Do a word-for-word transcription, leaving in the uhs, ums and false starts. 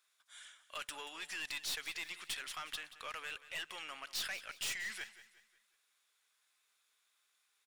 Og du har udgivet dit, så vidt jeg lige kunne tælle frem til, godt og vel, album nummer treogtyve.